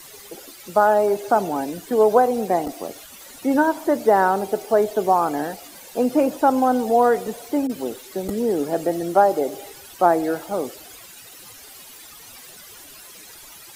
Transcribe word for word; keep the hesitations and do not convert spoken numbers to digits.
by someone to a wedding banquet, do not sit down at the place of honor in case someone more distinguished than you have been invited by your host.